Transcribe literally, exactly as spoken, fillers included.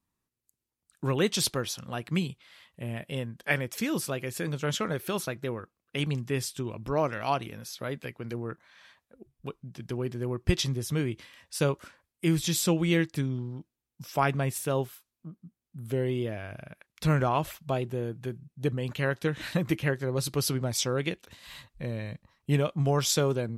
religious person like me, uh, and and it feels like I said in the translation, it feels like they were aiming this to a broader audience, right? Like when they were the way that they were pitching this movie. So it was just so weird to find myself very uh, turned off by the, the, the main character, the character that was supposed to be my surrogate, uh, you know, more so than